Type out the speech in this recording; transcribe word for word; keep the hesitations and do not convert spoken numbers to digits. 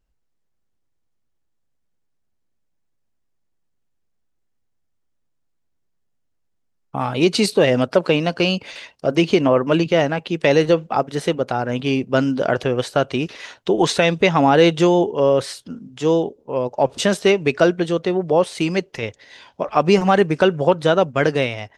हाँ ये चीज तो है, मतलब कहीं ना कहीं अ, देखिए नॉर्मली क्या है ना कि पहले जब आप जैसे बता रहे हैं कि बंद अर्थव्यवस्था थी, तो उस टाइम पे हमारे जो अ, स- जो ऑप्शंस थे, विकल्प जो थे वो बहुत सीमित थे। और अभी हमारे विकल्प बहुत ज्यादा बढ़ गए हैं।